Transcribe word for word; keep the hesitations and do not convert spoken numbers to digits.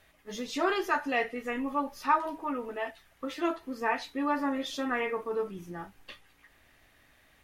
Życiorys atlety zajmował całą kolumnę, po środku zaś była zamieszczona jego podobizna.